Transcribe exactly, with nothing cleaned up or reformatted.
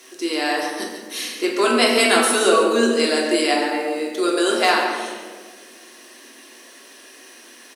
Det er, det er bundne hænder og fødder ud, eller det er, du er med her.